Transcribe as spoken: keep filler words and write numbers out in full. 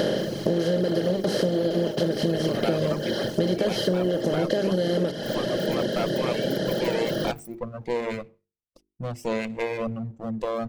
użymy dwóch alternatywnych meditazioni con Carnem. Así como que, no sé, en un punto